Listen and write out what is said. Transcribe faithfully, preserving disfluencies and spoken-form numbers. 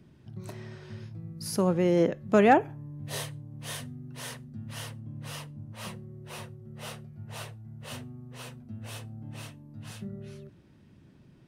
Så vi börjar.